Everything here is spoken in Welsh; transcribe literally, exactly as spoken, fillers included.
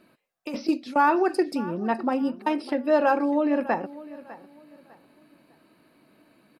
Es i draw at y dyn ac mae ugain llyfr ar ôl i'r ferch.